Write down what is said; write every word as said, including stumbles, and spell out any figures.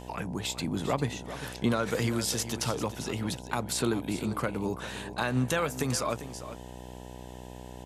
I wished he was rubbish, you know, but he was just the total opposite. He was absolutely incredible. And there are things that I've